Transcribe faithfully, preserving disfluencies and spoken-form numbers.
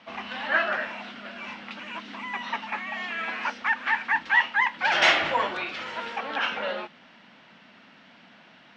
Four weeks.